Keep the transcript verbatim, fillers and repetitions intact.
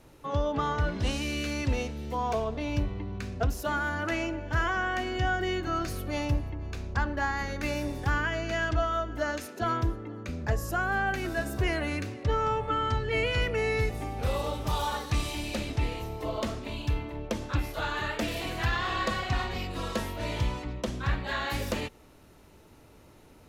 Oh, my limit for me. I'm soaring high on eagle's wing. I'm diving high above the storm. I soar in the spirit. No more limits. No more limits for me. I'm soaring high on eagle's wing. I'm diving.